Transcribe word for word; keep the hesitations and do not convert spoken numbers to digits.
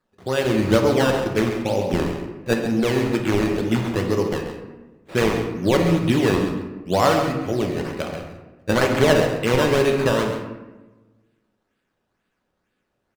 Planning you've ever watched a baseball game, that you know the game at least a little bit. Saying, what are you doing? Why are you pulling this guy? And I get it. Analytics sounds